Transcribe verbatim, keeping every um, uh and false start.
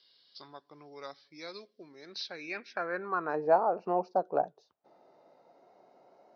La mecanografia documents seguien sabent manejar els nous teclats.